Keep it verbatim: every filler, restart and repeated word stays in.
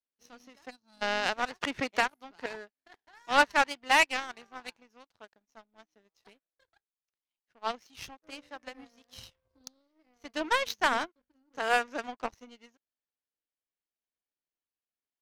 Censé faire euh, avoir l'esprit fêtard, donc euh, on va faire des blagues hein, les uns avec les autres, comme ça au moins ça va être fait. Il faudra aussi chanter, faire de la musique. C'est dommage ça, hein, ça va vraiment encore saigner des